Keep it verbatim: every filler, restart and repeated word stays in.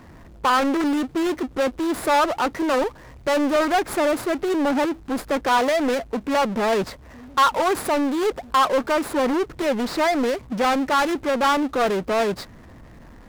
पांडुलिपिक प्रति सब अखनो तंजौरक सरस्वती महल पुस्तकालय में उपलब्ध अछि आ ओ संगीत आ ओकर स्वरूप के विषय में जानकारी प्रदान करैत अछि।